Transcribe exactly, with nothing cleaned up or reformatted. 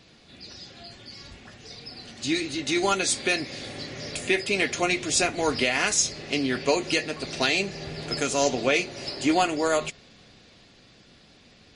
Do you, do you want to spend fifteen or twenty percent more gas in your boat getting at the plane because all the weight? Do you want to wear out